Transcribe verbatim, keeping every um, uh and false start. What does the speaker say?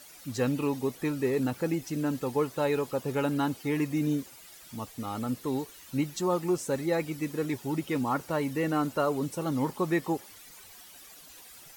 ಜನರು ಗೊತ್ತಿಲ್ಲದೆ ನಕಲಿ ಚಿನ್ನನ್ ತಗೊಳ್ತಾ ಇರೋ ಕಥೆಗಳನ್ನ ನಾನು ಕೇಳಿದ್ದೀನಿ. ಮತ್ತು ನಾನಂತೂ ನಿಜವಾಗ್ಲೂ ಸರಿಯಾಗಿದ್ದಿದ್ರಲ್ಲಿ ಹೂಡಿಕೆ ಮಾಡ್ತಾ ಇದ್ದೇನಾ ಅಂತ ಒಂದ್ಸಲ ನೋಡ್ಕೋಬೇಕು.